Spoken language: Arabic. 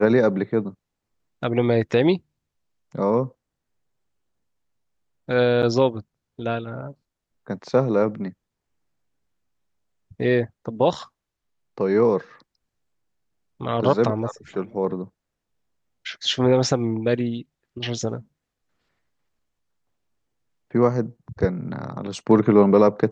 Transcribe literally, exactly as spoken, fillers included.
غالية قبل كده. قبل ما يتعمي. اه. آه ظابط. لا لا. كانت سهلة يا ابني. ايه طباخ. طيار. ما انت ازاي قربت عامة. متعرفش الحوار ده؟ شفتش الفيلم ده مثلا من بقالي اتناشر سنة. في واحد كان على سبوركل وانا بلعب